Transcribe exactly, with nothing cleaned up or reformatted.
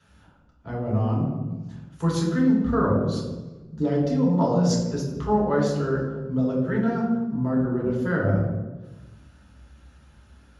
I went on. For secreting pearls, the ideal mollusk is the pearl oyster Meleagrina margaritifera.